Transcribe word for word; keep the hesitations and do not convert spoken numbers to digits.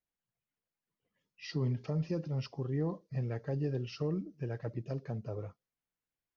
Su infancia transcurrió en la Calle del Sol de la capital cántabra.